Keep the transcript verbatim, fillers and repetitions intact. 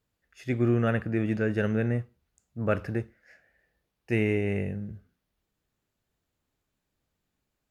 श्री गुरु नानक देव जी का जन्मदिन है, बर्थडे। तो